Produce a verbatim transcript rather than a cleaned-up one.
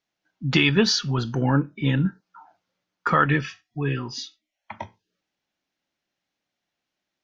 Davis was born in Cardiff, Wales.